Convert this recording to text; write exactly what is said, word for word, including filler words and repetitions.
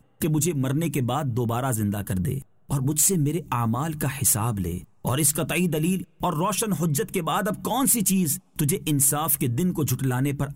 कि मुझे मरने के बाद दोबारा जिंदा कर दे और मुझसे मेरे आमाल का हिसाब ले। और इस कतई दलील और रोशन हुज्जत के बाद अब कौन सी चीज तुझे इंसाफ के दिन को झुटलाने पर